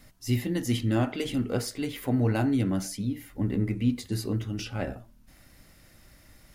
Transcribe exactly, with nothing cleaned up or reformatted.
Sie findet sich nördlich und östlich vom Molanje-Massiv und im Gebiet des unteren Shire.